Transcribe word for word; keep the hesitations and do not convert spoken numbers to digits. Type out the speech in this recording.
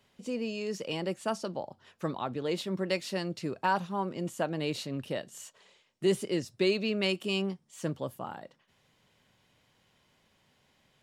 Easy to use and accessible, from ovulation prediction to at-home insemination kits. This is Baby Making Simplified.